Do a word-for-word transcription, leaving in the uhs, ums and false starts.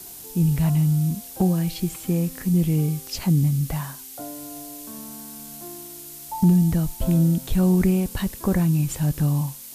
인간은 오아시스의 그늘을 찾는다. 눈 덮인 겨울의 밭고랑에서도